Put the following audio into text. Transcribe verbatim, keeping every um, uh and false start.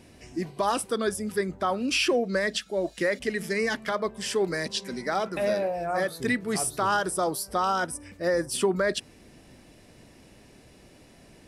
E basta nós inventar um showmatch qualquer que ele vem e acaba com o showmatch, tá ligado, é, velho? Absurdo, é Tribo absurdo. Stars, All Stars, é showmatch